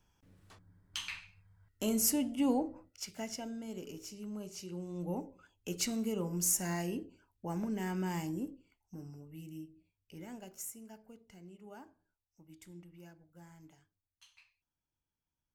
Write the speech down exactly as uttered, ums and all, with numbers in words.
Ensujju kika kya mmere ekirimu ekirungo ekyongera omusaayi wamu n'amaanyi mu mubiri era nga kisinga kwettanirwa mu bitundu bya Buganda.